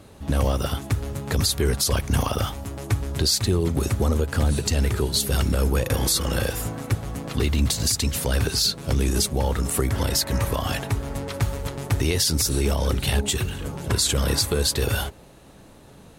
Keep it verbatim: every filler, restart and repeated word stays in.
No other. Come spirits like no other. Distilled with one-of-a-kind botanicals found nowhere else on Earth. Leading to distinct flavours only this wild and free place can provide. The essence of the island captured at Australia's first ever